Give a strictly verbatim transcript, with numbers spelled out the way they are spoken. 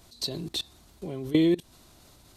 when viewed